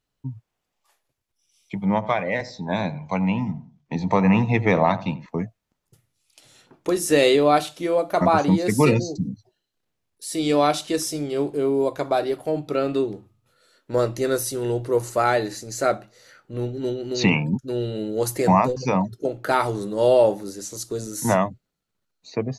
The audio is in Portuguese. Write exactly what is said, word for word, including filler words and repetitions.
Tipo, não aparece, né? Não pode nem, eles não podem nem revelar quem foi. Pois é, eu acho que eu É uma questão de acabaria segurança. sendo. Sim, eu acho que assim, eu, eu acabaria comprando, mantendo assim um low profile, assim, sabe? Num, num, num, Sim, num com ostentando razão. muito com carros novos, essas coisas assim. Não, isso é